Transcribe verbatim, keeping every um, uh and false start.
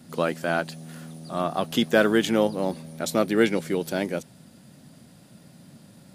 like that. Uh, I'll keep that original, well, that's not the original fuel tank. That's